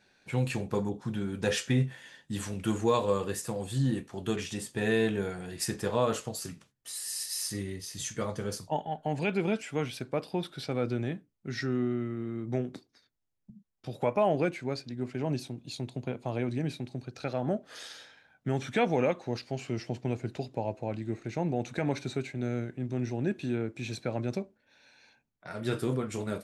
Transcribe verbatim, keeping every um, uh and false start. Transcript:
champions qui ont pas beaucoup de d'H P, ils vont devoir euh, rester en vie et pour dodge des spells, euh, et cetera. Je pense que c'est c'est c'est super intéressant. En, en- en vrai de vrai, tu vois, je sais pas trop ce que ça va donner. Je... Bon, pourquoi pas, en vrai, tu vois, c'est League of Legends, ils sont, ils sont trompés, enfin Riot Games, ils sont trompés très rarement. Mais en tout cas, voilà, quoi, je pense, je pense qu'on a fait le tour par rapport à League of Legends. Bon, en tout cas, moi, je te souhaite une, une bonne journée, puis, euh, puis j'espère à bientôt. À bientôt, bonne journée à toi.